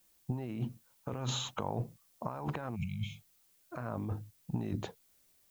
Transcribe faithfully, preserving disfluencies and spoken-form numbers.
Ni yr ysgol ail ganrif am nid.